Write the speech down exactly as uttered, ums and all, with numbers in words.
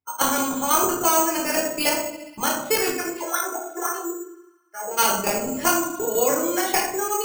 अहं हाङ्गकाङ्ग् नगरस्य मत्स्यविपण्यां गच्छामि, तदा गन्धं सोढुं न शक्नोमि।